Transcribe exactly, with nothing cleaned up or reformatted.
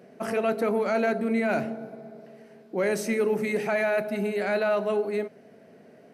آخرته على دنياه ويسير في حياته على ضوء